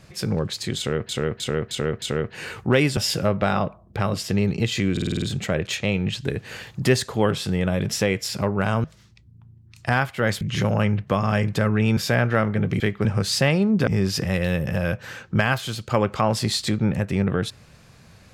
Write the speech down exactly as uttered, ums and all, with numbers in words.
and works to sort of, sort of, sort of, sort of, sort of raise us about Palestinian issues and try to change the discourse in the United States around. After I was joined by Dareen Sandra, I'm going to be speaking with Hossein, is a, a Master's of Public Policy student at the University.